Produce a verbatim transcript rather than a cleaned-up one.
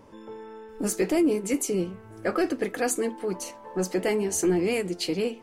Воспитание детей – какой-то прекрасный путь. Воспитание сыновей и дочерей